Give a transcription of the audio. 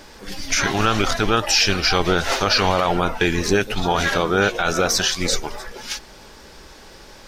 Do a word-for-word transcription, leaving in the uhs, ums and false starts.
که اونم ریخته بودم تو نوشابه تا شوهرم اومد بریزه تو ماهیتابه از دستش لیز خورد.